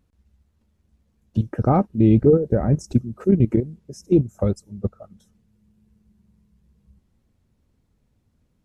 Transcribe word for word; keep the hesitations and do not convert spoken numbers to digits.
Die Grablege der einstigen Königin ist ebenfalls unbekannt.